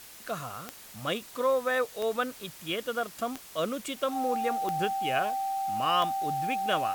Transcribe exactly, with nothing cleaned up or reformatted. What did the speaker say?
ग्राहकः microwave oven इत्येतदर्थम् अनुचितं मूल्यम् उद्धृत्य माम् उद्विग्नवान्।